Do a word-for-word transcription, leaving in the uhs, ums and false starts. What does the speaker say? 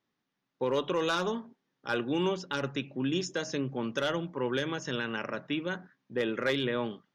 Por otro lado, algunos articulistas encontraron problemas en la narrativa de El Rey León.